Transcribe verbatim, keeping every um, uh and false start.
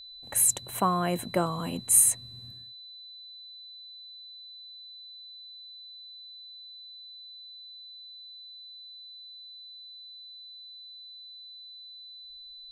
Next five guides.